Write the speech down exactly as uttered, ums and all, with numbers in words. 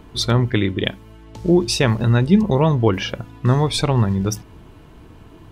в своем калибре. У семь эн один урон больше, но его все равно недостаточно.